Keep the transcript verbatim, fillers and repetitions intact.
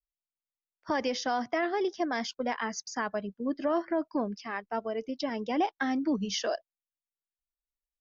پادشاه در حالی که مشغول اسب سواری بود راه را گم کرد و وارد جنگل انبوهی شد.